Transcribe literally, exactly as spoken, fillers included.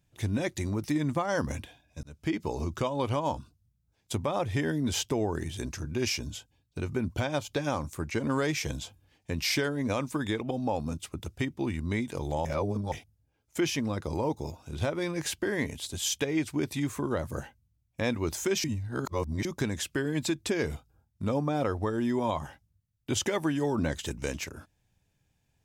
connecting with the environment and the people who call it home. It's about hearing the stories and traditions that have been passed down for generations and sharing unforgettable moments with the people you meet along the way. Fishing like a local is having an experience that stays with you forever. And with Fishing you can experience it too, no matter where you are. Discover your next adventure.